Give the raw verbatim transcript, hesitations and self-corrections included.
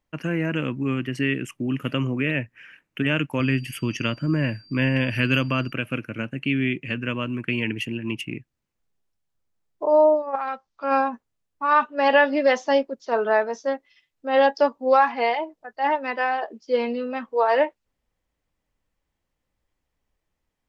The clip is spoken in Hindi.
था यार, अब जैसे स्कूल खत्म हो गया है तो यार कॉलेज सोच रहा था। मैं मैं हैदराबाद प्रेफर कर रहा था कि हैदराबाद में कहीं एडमिशन लेनी चाहिए। ओ, आपका। हाँ, मेरा भी वैसा ही कुछ चल रहा है वैसे। मेरा तो हुआ है, पता है, मेरा जेएनयू में हुआ है।